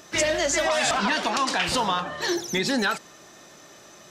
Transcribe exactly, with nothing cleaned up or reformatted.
真的是黄爽。你看懂那种感受吗？每次你要。